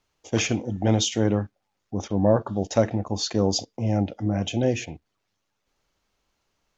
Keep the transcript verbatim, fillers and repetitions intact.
efficient administrator with remarkable technical skills and imagination.